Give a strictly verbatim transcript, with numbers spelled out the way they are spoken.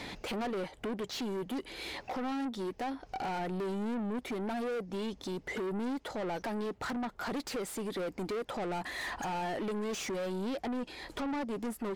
탱알레 도도 치유도 코랑기다 레이 무투 나예 디기 페미 토라 강이 파르마 카리체시그레 딘데 토라 링이 슈에이 아니 토마디 디스노